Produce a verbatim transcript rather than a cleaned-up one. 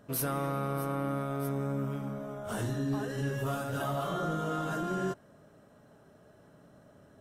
अलविदा।